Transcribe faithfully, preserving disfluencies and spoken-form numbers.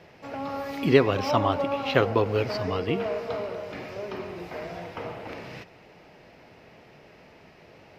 ఇదే వారి సమాధి, శరత్ బాబు గారి సమాధి.